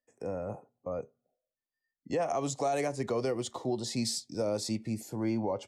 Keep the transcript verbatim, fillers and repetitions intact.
Uh, but yeah, I was glad I got to go there. It was cool to see uh, C P three, watch